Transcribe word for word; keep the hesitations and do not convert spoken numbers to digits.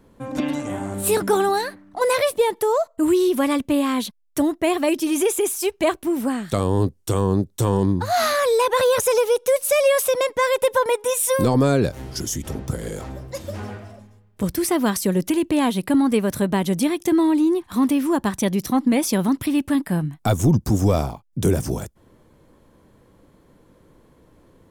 C'est encore loin? On arrive bientôt? Oui, voilà le péage. Ton père va utiliser ses super pouvoirs. Tan, tan, tan. Oh, la barrière s'est levée toute seule et on s'est même pas arrêté pour mettre des sous. Normal, je suis ton père. Pour tout savoir sur le télépéage et commander votre badge directement en ligne, rendez-vous à partir du trente mai sur vente privée point com. À vous le pouvoir de la voix.